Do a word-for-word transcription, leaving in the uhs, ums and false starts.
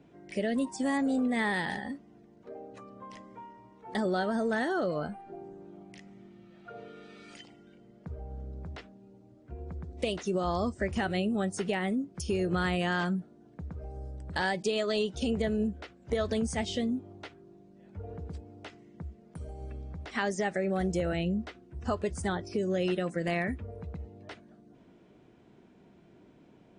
Konnichiwa minna. Hello, hello. Thank you all for coming once again to my um, uh, daily kingdom building session. How's everyone doing? Hope it's not too late over there.